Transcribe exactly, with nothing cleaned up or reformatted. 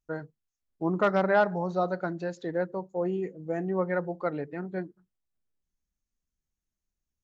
पे। उनका घर यार बहुत ज्यादा कंजेस्टेड है, तो कोई वेन्यू वगैरह बुक कर लेते हैं उनके।